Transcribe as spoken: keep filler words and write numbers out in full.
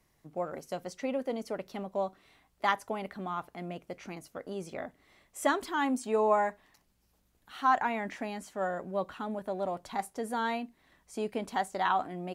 embroidery. So if it's treated with any sort of chemical, that's going to come off and make the transfer easier. Sometimes your hot iron transfer will come with a little test design, so you can test it out and make